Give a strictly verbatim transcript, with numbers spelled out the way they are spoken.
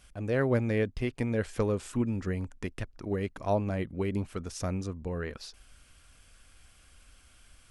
And there, when they had taken their fill of food and drink, they kept awake all night waiting for the sons of Boreas.